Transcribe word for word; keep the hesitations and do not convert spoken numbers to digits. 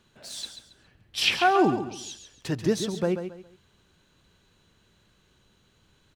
chose to disobey